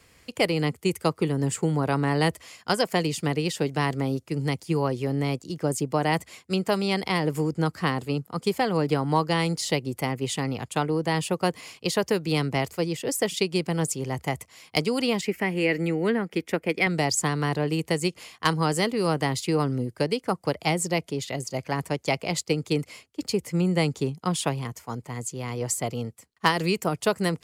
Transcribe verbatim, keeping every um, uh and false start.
Sikerének titka különös humora mellett az a felismerés, hogy bármelyikünknek jól jönne egy igazi barát, mint amilyen Elle Woodnak Harvey, aki feloldja a magányt, segít elviselni a csalódásokat és a többi embert, vagyis összességében az életet. Egy óriási fehér nyúl, aki csak egy ember számára létezik, ám ha az előadás jól működik, akkor ezrek és ezrek láthatják esténként, kicsit mindenki a saját fantáziája szerint. Harveyt a csaknem